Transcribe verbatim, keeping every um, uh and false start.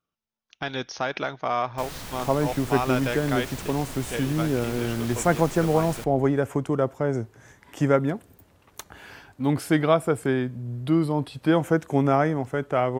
Eine Zeit lang war Hausmann travail que vous faites le week-end, les petites relances, le suivi, euh, les cinquantièmes relances pour envoyer la photo, la presse, qui va bien. Donc c'est grâce à ces deux entités en fait qu'on arrive en fait à avoir